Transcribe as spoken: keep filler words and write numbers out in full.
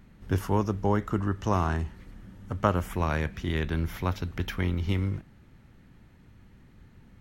Before the boy could reply, a butterfly appeared and fluttered between him